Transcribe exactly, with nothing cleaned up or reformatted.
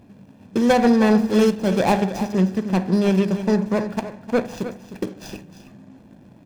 Eleven months later, the advertisement took up nearly the whole broadsheet.